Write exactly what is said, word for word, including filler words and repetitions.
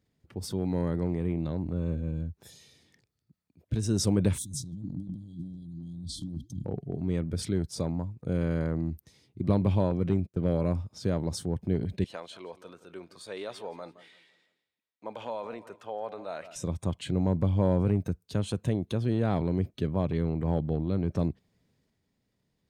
på så många gånger innan. Eh, precis som i defensiven och, och mer beslutsamma. Eh, ibland behöver det inte vara så jävla svårt nu. Det kanske låter lite dumt att säga så, men man behöver inte ta den där extra touchen och man behöver inte kanske tänka så jävla mycket varje gång du har bollen, utan